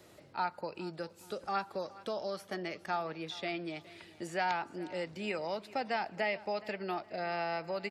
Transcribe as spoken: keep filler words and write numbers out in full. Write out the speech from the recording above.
Ako, i do to, ako to ostane kao rješenje za dio otpada, da je potrebno voditi